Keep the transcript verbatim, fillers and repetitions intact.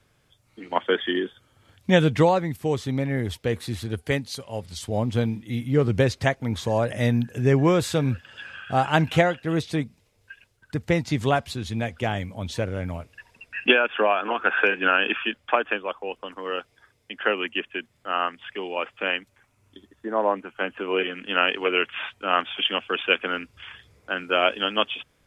in my first few years. Now, the driving force in many respects is the defence of the Swans, and you're the best tackling side, and there were some uh, uncharacteristic defensive lapses in that game on Saturday night. Yeah, that's right. And like I said, you know, if you play teams like Hawthorn, who are an incredibly gifted, um, skill-wise team, if you're not on defensively, and you know whether it's um, switching off for a second and and uh, you know not just